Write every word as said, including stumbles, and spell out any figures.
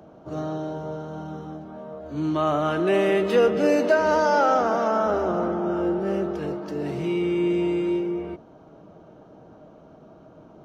माने जब दामन तत ही